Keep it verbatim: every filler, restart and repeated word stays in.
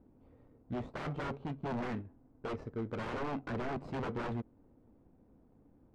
You stop Joe Kick, you win, basically, but I don't, I don't see the Blazers